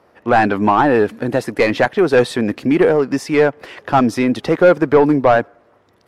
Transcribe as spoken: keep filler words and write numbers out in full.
Land of Mine, a fantastic Danish actor, was also in The Commuter earlier this year, comes in to take over the building by